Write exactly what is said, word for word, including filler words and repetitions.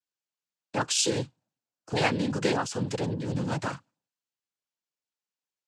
역시 대한민국의 여성들은 유능하다.